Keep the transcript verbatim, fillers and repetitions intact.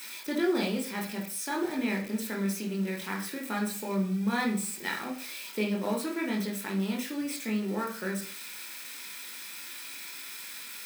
The delays have kept some Americans from receiving their tax refunds for months now. They have also prevented financially strained workers